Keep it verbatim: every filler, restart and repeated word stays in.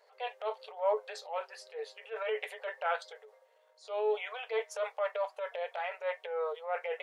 can talk throughout this all this test. It is a very difficult task to do. So you will get some part of the time that uh, you are getting